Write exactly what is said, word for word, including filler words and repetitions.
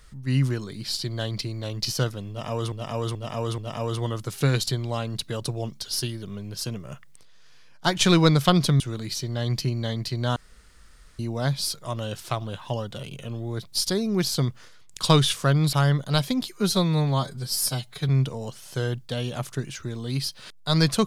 re-released in nineteen ninety-seven that I was that I was that I was that I was one of the first in line to be able to want to see them in the cinema. Actually, when The Phantom was released in nineteen ninety-nine in the U S on a family holiday, and we were staying with some close friends time, and I think it was on the, like the second or third day after its release, and they took